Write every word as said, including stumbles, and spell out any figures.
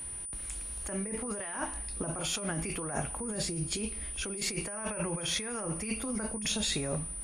També podrà la persona titular que ho desitgi sol·licitar la renovació del títol de concessió.